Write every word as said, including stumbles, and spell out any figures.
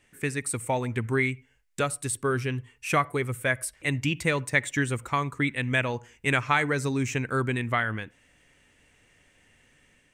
physics of falling debris, dust dispersion, shockwave effects, and detailed textures of concrete and metal in a high-resolution urban environment.